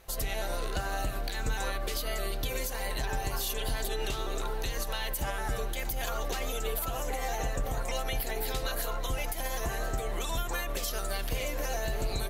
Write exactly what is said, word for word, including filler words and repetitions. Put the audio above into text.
Still alive, and my bitch ain't give me side eyes. Should have to know this my time. Go get it out why you need for that. กลัวไม่ใครเข้ามาขโมยเธอก็รู้ว่ามันเป็นช่องงานเพย์แบ็ค